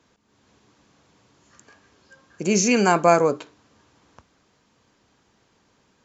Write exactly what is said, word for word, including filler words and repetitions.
режим наоборот